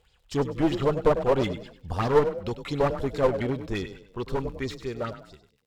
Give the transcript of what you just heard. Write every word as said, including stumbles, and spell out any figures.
চব্বিশ ঘন্টা পরেই ভারত দক্ষিণ আফ্রিকার বিরুদ্ধে প্রথম টেস্টে নামছে।